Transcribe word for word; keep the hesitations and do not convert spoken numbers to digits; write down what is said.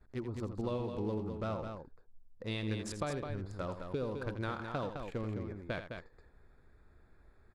It was a blow below the belt, and in spite of himself, Phil could not help showing the effect.